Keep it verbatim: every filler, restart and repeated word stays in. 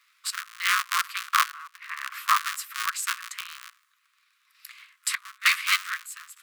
I'm now working on my path from its four seventeen to remove hindrances